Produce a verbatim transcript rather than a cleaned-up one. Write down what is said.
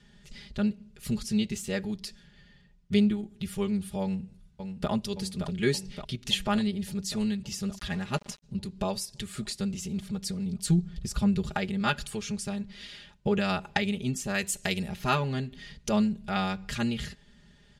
dann funktioniert es sehr gut, wenn du die folgenden Fragen beantwortest und dann löst. Gibt es spannende Informationen, die sonst keiner hat, und du baust, du fügst dann diese Informationen hinzu. Das kann durch eigene Marktforschung sein oder eigene Insights, eigene Erfahrungen. Dann äh, kann ich